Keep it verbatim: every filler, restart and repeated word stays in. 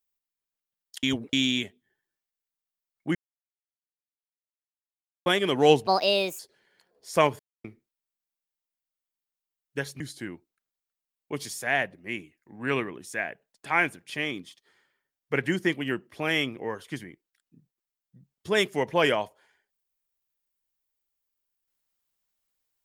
we we playing in the Rose Bowl is something that's used to, which is sad to me. Really, really sad. Times have changed. But I do think when you're playing, or excuse me, playing for a playoff,